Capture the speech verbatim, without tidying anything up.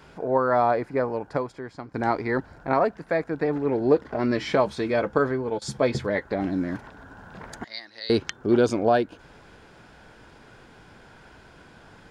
or uh, if you got a little toaster or something out here. And I like the fact that they have a little lip on this shelf, so you got a perfect little spice rack down in there. And hey, who doesn't like